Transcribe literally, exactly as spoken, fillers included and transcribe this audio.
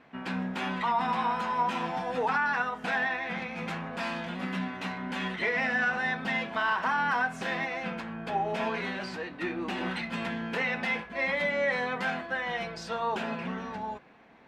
Oh, wild thing, yeah, they make my heart sing. Oh, yes, they do. They make everything so true.